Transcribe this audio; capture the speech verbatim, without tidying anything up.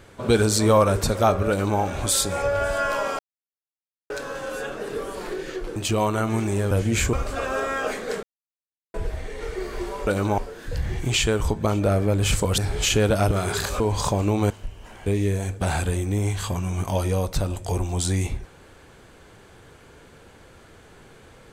بر زیارت قبر امام حسین. جانمون یه روی شد امام. این شعر خب بند اولش فارسی، شعر عربی و خانوم بحرینی، خانوم آیات القرمزی.